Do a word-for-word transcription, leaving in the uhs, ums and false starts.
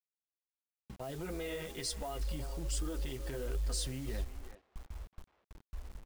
Bible में इस बात की खूबसूरत एक तस्वीर है।